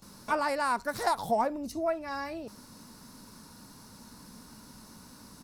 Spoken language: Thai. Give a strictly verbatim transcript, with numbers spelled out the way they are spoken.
อะไรล่ะก็แค่ขอให้มึงช่วยไง